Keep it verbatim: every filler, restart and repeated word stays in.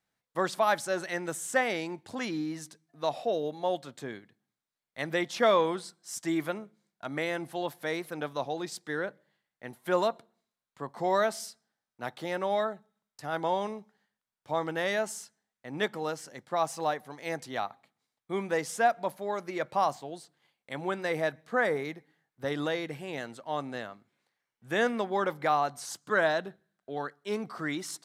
Verse five says, and the saying pleased the whole multitude. And they chose Stephen, a man full of faith and of the Holy Spirit, and Philip, Prochorus, Nicanor, Timon, Parmenas, and Nicholas, a proselyte from Antioch, whom they set before the apostles, and when they had prayed, they laid hands on them. Then the word of God spread or increased